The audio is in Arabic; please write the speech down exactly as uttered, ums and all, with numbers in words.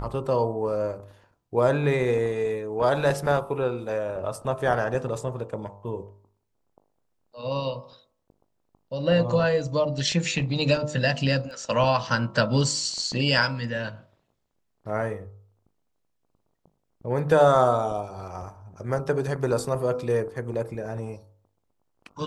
حاططها و... وقال لي وقال لي اسماء كل الاصناف، يعني عادية الاصناف اللي كان محطوط. اه والله اه. كويس برضه. الشيف شربيني جامد في الاكل يا ابني صراحه. انت بص ايه يا عم ده. ايوه. وانت اما انت بتحب الاصناف اكل ايه؟ بتحب الاكل يعني؟